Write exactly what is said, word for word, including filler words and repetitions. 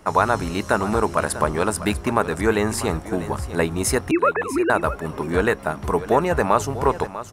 Habana habilita número para españolas víctimas de violencia en Cuba. La iniciativa Nada Punto Violeta propone además un protocolo